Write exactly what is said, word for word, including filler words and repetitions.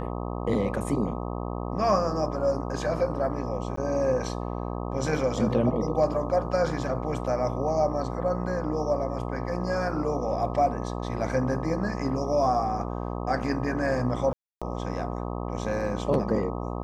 eh, casino. No, no, no, pero se hace entre amigos. Es, pues eso, se reparten cuatro cartas y se apuesta a la jugada más grande, luego a la más pequeña, luego a pares, si la gente tiene, y luego a, a quien tiene mejor juego, se llama. Pues es una okay.